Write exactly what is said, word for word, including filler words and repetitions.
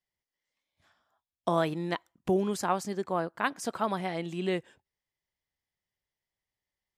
Og inden bonusafsnittet går i gang, så kommer her en lille